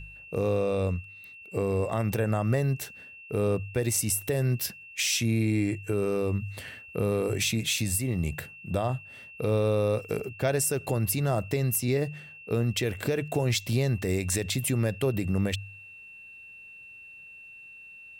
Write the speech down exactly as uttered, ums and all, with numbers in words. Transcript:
uh, uh, antrenament uh, persistent și, uh, uh, și, și zilnic, da? uh, care să conțină, atenție, încercări conștiente, exercițiu metodic, numește